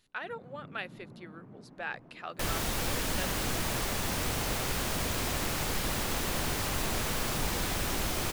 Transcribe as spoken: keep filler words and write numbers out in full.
I don't want my fifty rubles back, Kalganov.